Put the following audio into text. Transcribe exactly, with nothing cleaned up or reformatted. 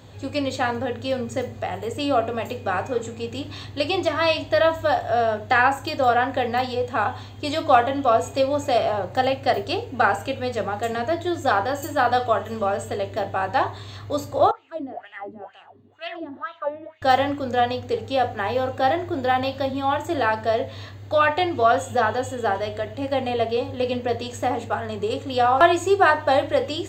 क्योंकि निशांत भट्ट की उनसे पहले से ही ऑटोमेटिक बात हो चुकी थी। लेकिन जहां एक तरफ टास्क के दौरान करना ये था कि जो कॉटन बॉल्स थे वो कलेक्ट करके बास्केट में जमा करना था। जो ज़्यादा से ज़्यादा कॉटन बॉल्स सेलेक्ट कर पाता उसको विनर बनाया जाता। फिर यहाँ पर करण कुंद्रा ने एक तिरकी अपनाई और करण कुंद्रा ने कहीं और से लाकर कॉटन बॉल्स ज़्यादा से ज़्यादा इकट्ठे करने लगे, लेकिन प्रतीक सहजपाल ने देख लिया और इसी बात पर प्रतीक